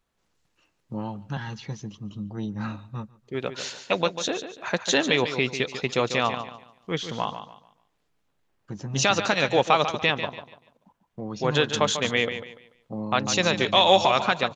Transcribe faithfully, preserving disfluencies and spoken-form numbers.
哦，那还确实挺挺贵的。对的，哎，我这还真没有黑椒黑椒酱，为什么？我真你下次的想看见了给我发个图片吧，我现在我这超我就市里面有啊。你现在就哦，我好像看见了，